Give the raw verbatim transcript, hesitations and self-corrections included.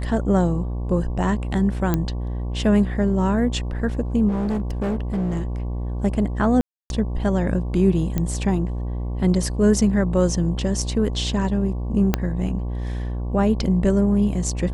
cut low, both back and front, showing her large, perfectly molded throat and neck, like an alabaster pillar of beauty and strength, and disclosing her bosom just to its shadowy incurving, white and billowy as drifting